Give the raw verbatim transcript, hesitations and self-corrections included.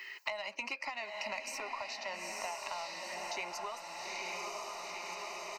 And I think it kind of connects to a question that um, James Wilson